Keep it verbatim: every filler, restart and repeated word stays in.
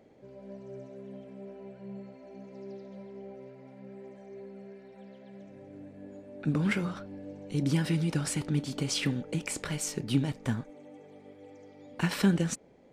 Bonjour et bienvenue dans cette méditation express du matin afin d'installer